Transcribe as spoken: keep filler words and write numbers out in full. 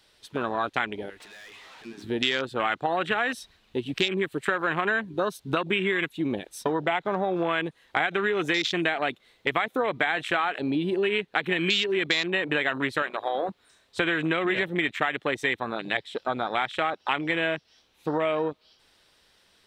spent a lot of time together today in this video, so I apologize. If you came here for Trevor and Hunter, they'll, they'll be here in a few minutes. So we're back on hole one. I had the realization that, like, if I throw a bad shot immediately, I can immediately abandon it and be like, I'm restarting the hole. So there's no reason yeah. for me to try to play safe on that next, on that last shot. I'm gonna throw